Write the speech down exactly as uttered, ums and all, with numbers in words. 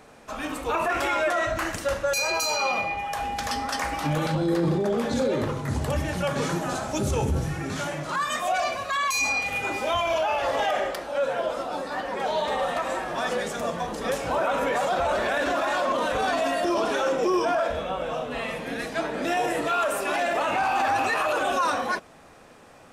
Goed zo.